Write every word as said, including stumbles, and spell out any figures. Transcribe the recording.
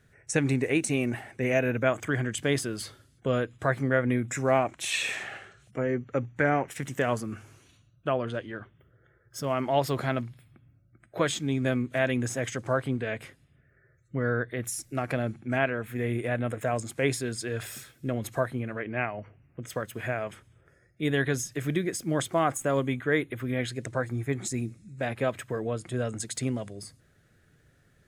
seventeen to eighteen, they added about three hundred spaces, but parking revenue dropped by about fifty thousand dollars that year. So I'm also kind of questioning them adding this extra parking deck where it's not going to matter if they add another thousand spaces if no one's parking in it right now with the spots we have. Either because if we do get more spots, that would be great if we can actually get the parking efficiency back up to where it was in two thousand sixteen levels.